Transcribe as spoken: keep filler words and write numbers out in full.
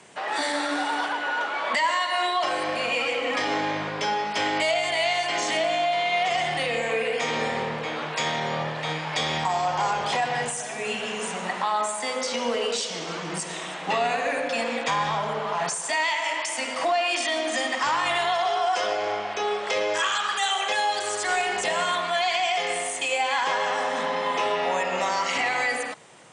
Situations, working out our sex equations, and I know I'm no Nostradamus, yeah, when my hair is